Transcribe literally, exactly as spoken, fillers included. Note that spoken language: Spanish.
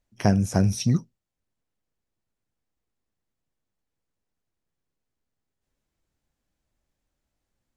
Cansancio.